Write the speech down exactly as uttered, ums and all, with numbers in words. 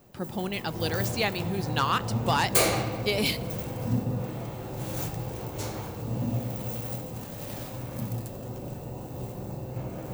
proponent of literacy. I mean, who's not? But it,